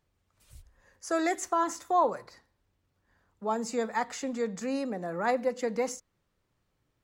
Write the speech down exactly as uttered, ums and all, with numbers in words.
So let's fast forward. Once you have actioned your dream and arrived at your destination,